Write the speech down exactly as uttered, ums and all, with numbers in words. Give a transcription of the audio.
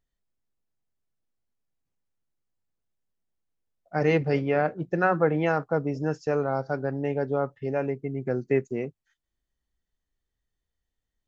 अरे भैया, इतना बढ़िया आपका बिजनेस चल रहा था गन्ने का, जो आप ठेला लेके निकलते थे।